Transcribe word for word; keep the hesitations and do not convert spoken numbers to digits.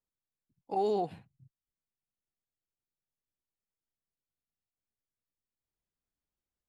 おお、